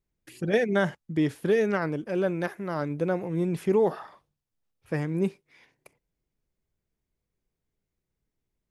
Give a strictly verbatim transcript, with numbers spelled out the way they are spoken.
بيفرقنا بيفرقنا عن الآلة ان احنا عندنا مؤمنين ان في روح. فاهمني؟